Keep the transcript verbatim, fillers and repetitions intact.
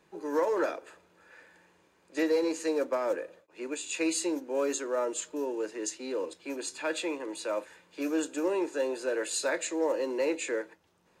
grown-up did anything about it. He was chasing boys around school with his heels. He was touching himself. He was doing things that are sexual in nature.